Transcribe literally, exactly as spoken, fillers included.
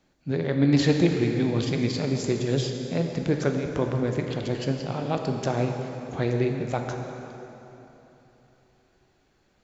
The administrative review was in its early stages, and typically problematic transactions are allowed to die quietly in the dark.